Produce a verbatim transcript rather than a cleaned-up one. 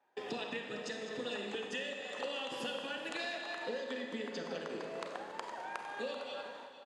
ਤੁਹਾਡੇ ਬੱਚਿਆਂ ਨੂੰ ਪੜ੍ਹਾਈ ਮਿਲ ਜੇ, ਉਹ ਅਫਸਰ ਬਣ ਗਏ, ਉਹ ਗਰੀਬੀ ਚੱਕਣਗੇ। ਉਹ